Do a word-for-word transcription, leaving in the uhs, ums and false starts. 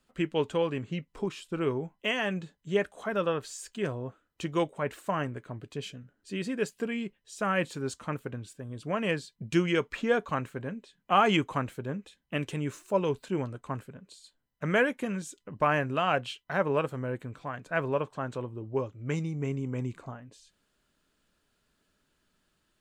people told him he pushed through, and he had quite a lot of skill to go quite far in the competition. So you see there's three sides to this confidence thing. Is one is, do you appear confident? Are you confident? And can you follow through on the confidence? Americans, by and large, I have a lot of American clients. I have a lot of clients all over the world. Many, many, many clients.